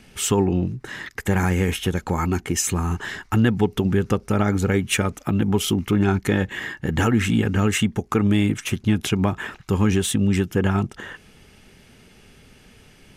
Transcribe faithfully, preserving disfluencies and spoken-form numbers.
solu, která je ještě taková nakyslá, anebo to je tatarák z rajčat, anebo jsou to nějaké další a další pokrmy, včetně třeba toho, že si můžete dát